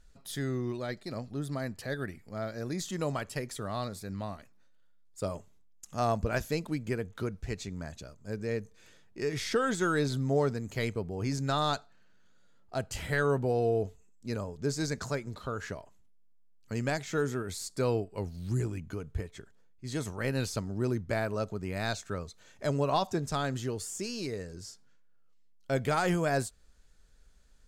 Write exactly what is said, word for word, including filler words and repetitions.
to, like, you know, lose my integrity. Uh, at least, you know, my takes are honest in mine. So, um, but I think we get a good pitching matchup. It, it, it, Scherzer is more than capable. He's not a terrible, you know, this isn't Clayton Kershaw. I mean, Max Scherzer is still a really good pitcher. He's just ran into some really bad luck with the Astros. And what oftentimes you'll see is a guy who has